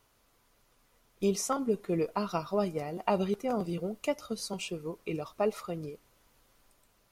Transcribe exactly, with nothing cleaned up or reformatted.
Il semble que le haras royal abritait environ quatre cents chevaux et leurs palefreniers.